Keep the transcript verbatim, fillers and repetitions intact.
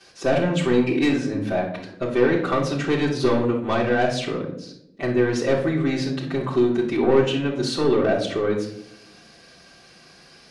Saturn's ring is, in fact, a very concentrated zone of minor asteroids, and there is every reason to conclude that the origin of the solar asteroids